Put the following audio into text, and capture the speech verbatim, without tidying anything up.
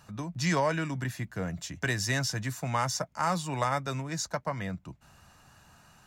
de óleo lubrificante, presença de fumaça azulada no escapamento.